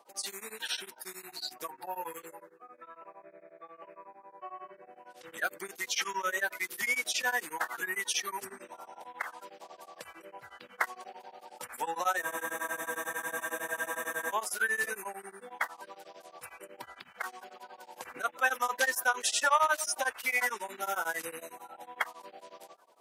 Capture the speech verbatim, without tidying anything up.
тішитись тобою. Якби ти чула, як від відчаю кричу, волаю по зриву. Напевно, десь там щось таке лунає.